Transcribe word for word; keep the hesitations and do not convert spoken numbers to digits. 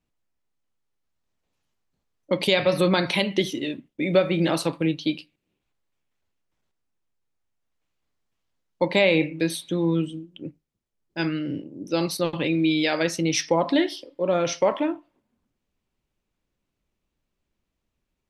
Okay, aber so, man kennt dich äh, überwiegend aus der Politik. Okay, bist du ähm, sonst noch irgendwie, ja, weiß ich nicht, sportlich oder Sportler?